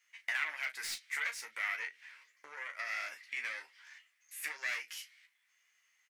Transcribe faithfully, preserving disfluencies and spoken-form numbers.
and I don't have to stress about it or, uh, you know, feel like